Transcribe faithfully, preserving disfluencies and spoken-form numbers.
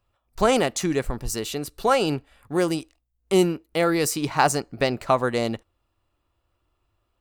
playing at two different positions, playing really in areas he hasn't been covered in.